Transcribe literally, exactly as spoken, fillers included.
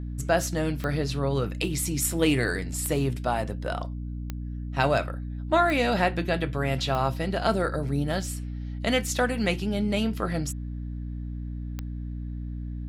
He's best known for his role of A C Slater in Saved by the Bell. However, Mario had begun to branch off into other arenas and had started making a name for himself.